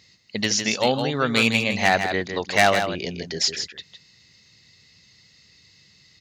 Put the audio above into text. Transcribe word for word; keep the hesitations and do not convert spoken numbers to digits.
It is the only remaining inhabited locality in the district.